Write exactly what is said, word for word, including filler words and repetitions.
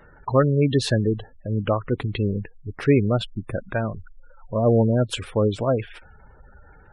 Accordingly descended, and the doctor continued, "The tree must be cut down, or I won't answer for his life."